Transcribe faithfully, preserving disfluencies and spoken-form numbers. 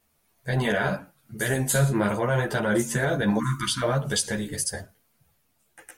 Gainera, berentzat margolanetan aritzea denbora pasa bat besterik ez zen.